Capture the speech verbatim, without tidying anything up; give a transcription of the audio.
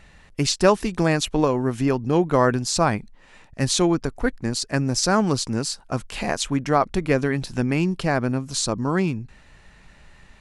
A stealthy glance below revealed no guard in sight, and so with the quickness and the soundlessness of cats we dropped together into the main cabin of the submarine.